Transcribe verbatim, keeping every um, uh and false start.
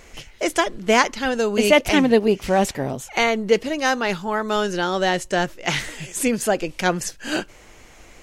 It's not that time of the week. It's that time and, of the week for us girls. And depending on my hormones and all that stuff, it seems like it comes